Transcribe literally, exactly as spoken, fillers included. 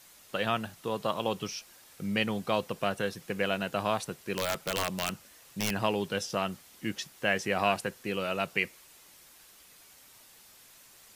mutta ihan tuolta aloitusmenun kautta pääsee sitten vielä näitä haastetiloja pelaamaan niin halutessaan yksittäisiä haastetiloja läpi.